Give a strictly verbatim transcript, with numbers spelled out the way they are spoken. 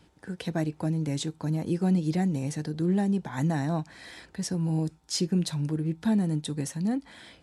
그 개발이권은 내줄 거냐, 이거는 이란 내에서도 논란이 많아요. 그래서 뭐 지금 정부를 비판하는 쪽에서는